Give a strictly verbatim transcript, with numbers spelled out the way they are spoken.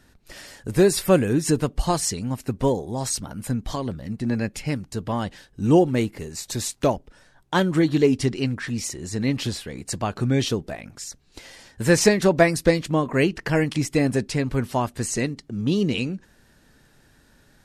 This follows the passing of the bill last month in Parliament in an attempt by lawmakers to stop unregulated increases in interest rates by commercial banks. The central bank's benchmark rate currently stands at ten point five percent, meaning